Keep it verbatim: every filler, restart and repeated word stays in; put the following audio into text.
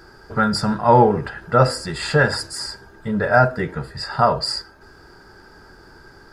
opened some old, dusty chests in the attic of his house.